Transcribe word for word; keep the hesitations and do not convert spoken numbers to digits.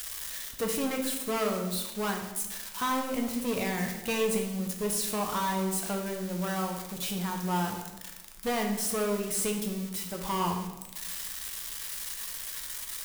The phoenix rose once, hung into the air, gazing with wistful eyes over the world which he had loved, then slowly sinking to the palm.